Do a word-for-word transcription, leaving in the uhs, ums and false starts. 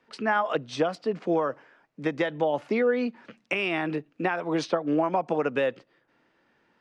now adjusted for the dead ball theory, and now that we're going to start warm up a little bit,